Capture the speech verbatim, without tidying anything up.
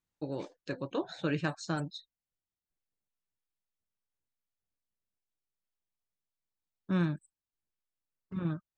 こうってこと？それひゃくさんじゅう。うん、うん。